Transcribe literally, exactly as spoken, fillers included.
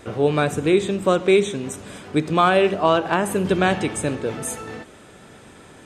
home isolation for patients with mild or asymptomatic symptoms.